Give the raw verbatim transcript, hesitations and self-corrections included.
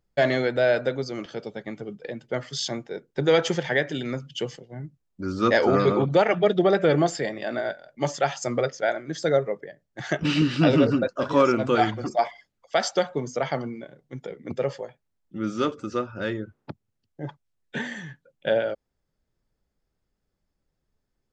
يعني ده ده جزء من خططك، انت بت... انت بتعمل فلوس عشان ت- تبدا بقى تشوف الحاجات اللي الناس بتشوفها، فاهم؟ يعني بالظبط وب- اه. وتجرب برضو بلد غير مصر. يعني انا مصر احسن بلد في العالم، نفسي اجرب يعني. عايز اجرب بلد تانية عشان اقارن ابدا طيب. احكم صح. ما ينفعش تحكم الصراحه من من من طرف واحد. بالظبط صح ايوه.